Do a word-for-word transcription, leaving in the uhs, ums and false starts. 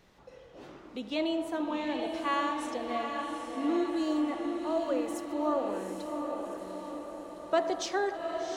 Beginning somewhere in the past and then moving always forward. But the church